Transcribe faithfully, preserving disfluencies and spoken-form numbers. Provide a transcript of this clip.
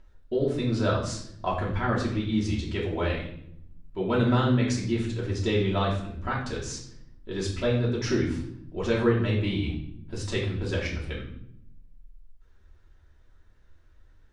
All things else are comparatively easy to give away. But when a man makes a gift of his daily life and practice, it is plain that the truth, whatever it may be, has taken possession of him.